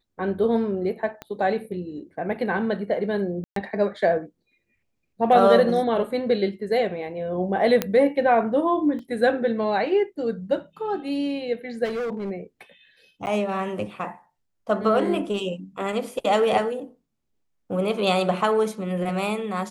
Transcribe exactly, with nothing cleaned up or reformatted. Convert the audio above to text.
عندهم اللي يضحك بصوت عالي في, ال... في اماكن عامه دي تقريبا هناك حاجه وحشه قوي. طبعا غير اه ان هم بالظبط. معروفين بالالتزام، يعني هم الف ب كده عندهم التزام بالمواعيد والدقه دي مفيش زيهم هناك. ايوه عندك حق. طب بقول لك امم. ايه، انا نفسي قوي قوي ونف يعني بحوش من زمان